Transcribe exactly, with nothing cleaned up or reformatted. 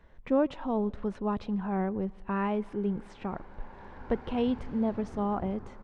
George Holt was watching her with eyes lynx-sharp, but Kate never saw it.